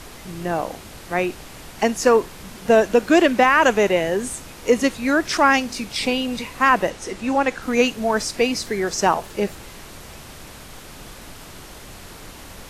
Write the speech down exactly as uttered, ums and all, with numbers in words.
No, right? And so the, the good and bad of it is, is if you're trying to change habits, if you want to create more space for yourself, if